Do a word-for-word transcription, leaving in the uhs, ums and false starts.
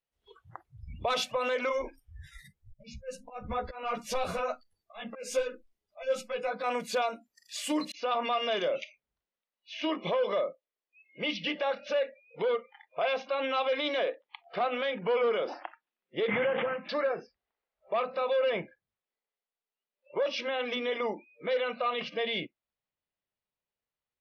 պաշտպանելու ինչպես պատմական Արցախը, այնպես էլ Հայոց պետականության սուրբ սահմանները, սուրբ հողը։ Միշտ գիտակցեք, որ Հայաստանն ավելին է, քան մենք բոլորս, եւ յուրաքանչյուրս պարտավոր ենք ոչ միայն լինելու մեր ընտանիքների,